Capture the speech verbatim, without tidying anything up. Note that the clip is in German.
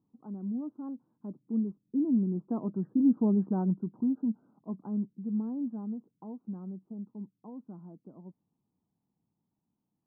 Auf einen Amur-Fall hat Bundesinnenminister Otto Schily vorgeschlagen, zu prüfen, ob ein gemeinsames Aufnahmezentrum außerhalb der Europäischen